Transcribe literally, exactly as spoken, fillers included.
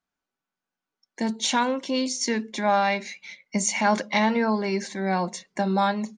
The Chunky Soup Drive is held annually throughout the month